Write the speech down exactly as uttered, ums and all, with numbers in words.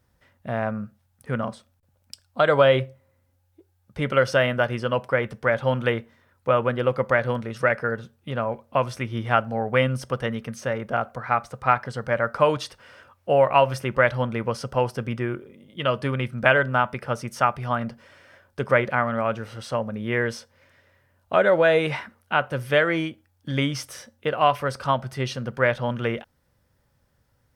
Um, who knows? Either way, people are saying that he's an upgrade to Brett Hundley. Well, when you look at Brett Hundley's record, you know, obviously he had more wins, but then you can say that perhaps the Packers are better coached, or obviously Brett Hundley was supposed to be do, you know, doing even better than that because he'd sat behind the great Aaron Rodgers for so many years. Either way, at the very least, it offers competition to Brett Hundley.